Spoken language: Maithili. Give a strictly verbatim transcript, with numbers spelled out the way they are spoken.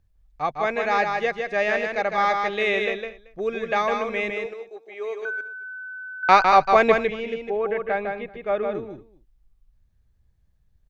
अपन राज्यक चयन करबाक लेल पुल डाउन मेनू उपयोग आ अपन पिन कोड टंकित करू।